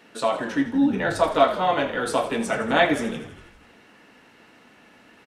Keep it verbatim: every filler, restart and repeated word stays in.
Airsoft Retreat Hooligan Airsoft dot com and Airsoft Insider Magazine.